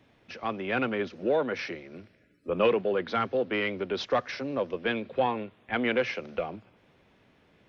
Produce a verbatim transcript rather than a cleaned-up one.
on the enemy's war machine, the notable example being the destruction of the Vinh Quang ammunition dump,